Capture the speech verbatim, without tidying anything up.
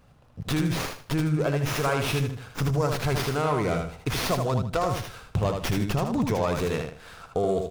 Do, do an installation for the worst case scenario if someone does plug two tumble dryers in it, or